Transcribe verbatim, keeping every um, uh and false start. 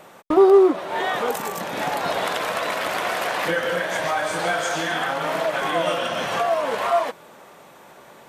Fair catch by Sebastiano at the eleven.